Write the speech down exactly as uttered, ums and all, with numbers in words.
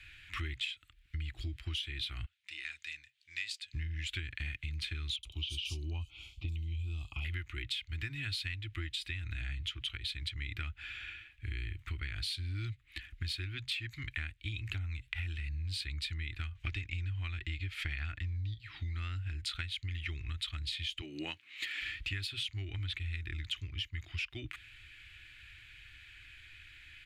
Bridge mikroprocessor. Det er den næst nyeste af Intels processorer. Det nye hedder Ivy Bridge. Men den her Sandy Bridge, den er en to til tre centimeter øh, på hver side. Men selve chippen er en gange halvanden centimeter, og den indeholder ikke færre end ni hundrede og halvtreds millioner transistorer. De er så små, at man skal have et elektronisk mikroskop.